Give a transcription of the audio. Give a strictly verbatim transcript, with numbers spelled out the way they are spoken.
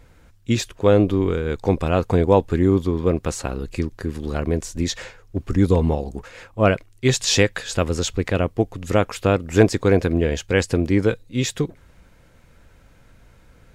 Isto quando uh, comparado com o igual período do ano passado, aquilo que vulgarmente se diz o período homólogo. Ora, este cheque, estavas a explicar há pouco, deverá custar duzentos e quarenta milhões. Para esta medida, isto